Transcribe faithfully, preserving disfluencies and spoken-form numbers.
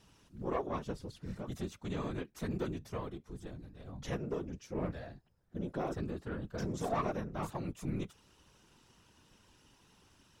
뭐라고 하셨었습니까? 이천십구 년을 젠더 뉴트럴이 부제였는데요. 젠더 뉴트럴? 네. 그러니까 젠더 뉴트럴이니까 중성화가 된다. 성 중립